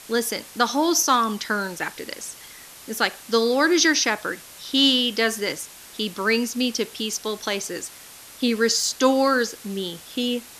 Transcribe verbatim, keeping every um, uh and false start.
Listen, the whole psalm turns after this. It's like, the Lord is your shepherd. He does this. He brings me to peaceful places. He restores me. He